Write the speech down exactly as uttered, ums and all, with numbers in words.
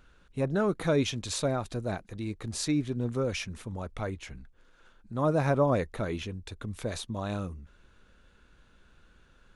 He had no occasion to say after that that he had conceived an aversion for my patron. Neither had I occasion to confess my own.